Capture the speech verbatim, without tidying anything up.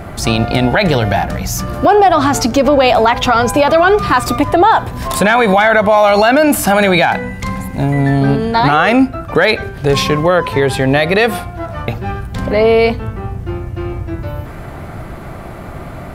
seen in regular batteries. One metal has to give away electrons, the other one has to pick them up. So now we've wired up all our lemons. How many we got? Um, nine. Nine? Great, this should work. Here's your negative. Ready.